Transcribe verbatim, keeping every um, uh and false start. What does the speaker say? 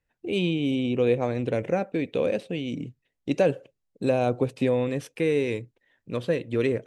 y lo dejaban entrar rápido y todo eso y, y tal. La cuestión es que, no sé, yo dije,